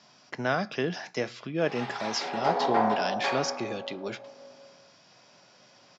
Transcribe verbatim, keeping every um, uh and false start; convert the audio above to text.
Knakel, der früher den Kreis Flatow mit einschloss, gehörte ursprünglich